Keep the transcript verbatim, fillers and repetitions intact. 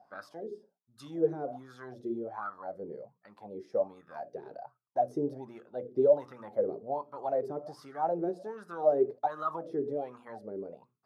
investors? Do you have users? Do you have revenue? And can you show me that data? That seemed to be the like the only thing they cared about. Well, but when I talk to seed round investors, they're like, I love what you're doing. Here's my money.